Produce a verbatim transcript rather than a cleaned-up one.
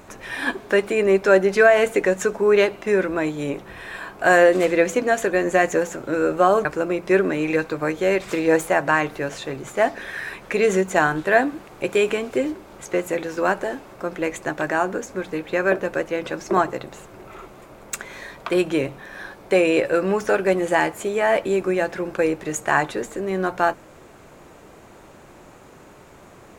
Pati jinai tuo didžiuojasi, kad sukūrė pirmąjį nevyriausybinės organizacijos valdą, aplamai pirmąjį Lietuvoje ir trijose Baltijos šalyse, krizių centrą, teikianti specializuotą kompleksinę pagalbą smurtą ir prievartą patiriančioms moterims. Taigi, tai mūsų organizacija, jeigu ją trumpai pristačius, jinai nuo pat